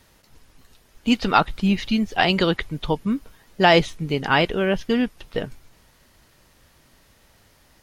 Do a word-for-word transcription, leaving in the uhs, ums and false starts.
Die zum Aktivdienst eingerückten Truppen leisten den Eid oder das Gelübde.